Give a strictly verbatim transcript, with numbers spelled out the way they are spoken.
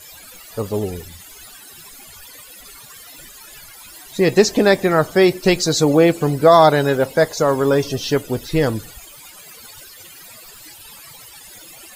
of the Lord. See, a disconnect in our faith takes us away from God, and it affects our relationship with Him.